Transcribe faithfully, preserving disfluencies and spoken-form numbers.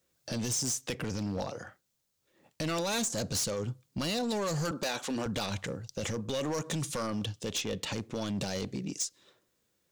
and this is thicker than water. In our last episode, my Aunt Laura heard back from her doctor that her blood work confirmed that she had type one diabetes.